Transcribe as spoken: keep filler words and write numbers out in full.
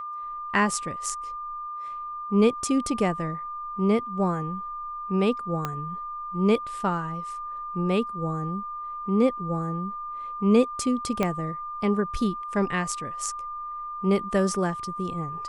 Asterisk. Knit two together, knit one, make one, knit five, make one, knit one, knit two together, and repeat from asterisk. Knit those left at the end.